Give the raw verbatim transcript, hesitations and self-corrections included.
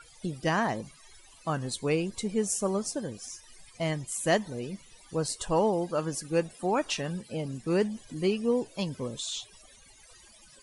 He died on his way to his solicitors, and Sedley was told of his good fortune in good legal English.